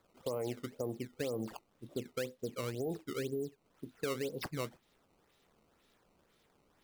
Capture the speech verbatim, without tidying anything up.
trying to come to terms with the fact that I won't be able to travel as much.